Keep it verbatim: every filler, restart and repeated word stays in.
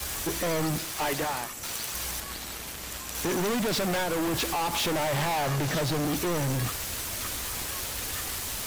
and I die. It really doesn't matter which option I have, because in the end,